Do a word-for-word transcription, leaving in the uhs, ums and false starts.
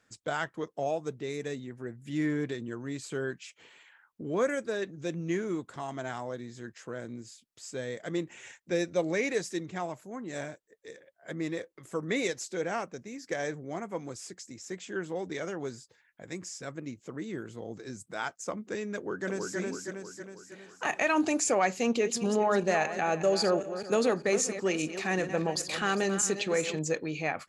It's backed with all the data you've reviewed in your research. What are the, the new commonalities or trends, say? I mean, the, the latest in California, I mean, it, for me, it stood out that these guys, one of them was sixty-six years old. The other was, I think, seventy-three years old. Is that something that we're going to see? I don't think so. I think it's more that uh, those are those are basically kind of the most common situations that we have.